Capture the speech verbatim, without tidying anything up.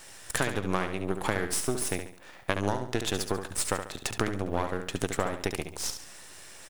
kind of mining required sluicing, and long ditches were constructed to bring the water to the dry diggings.